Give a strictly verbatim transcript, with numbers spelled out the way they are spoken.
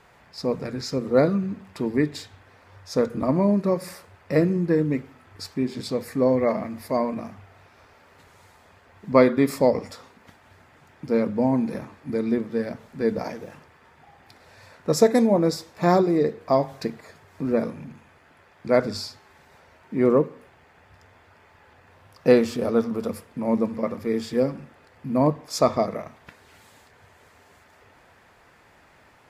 So there is a realm to which certain amount of endemic species of flora and fauna, by default, they are born there, they live there, they die there. The second one is Palearctic realm. That is Europe, Asia, a little bit of northern part of Asia, North Sahara.